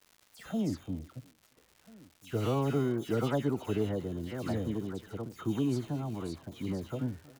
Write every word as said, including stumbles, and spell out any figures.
형이 있습니까? 여러를 여러 가지로 고려해야 되는데 네. 말씀드린 것처럼 두 분이 희생함으로 인해서 음.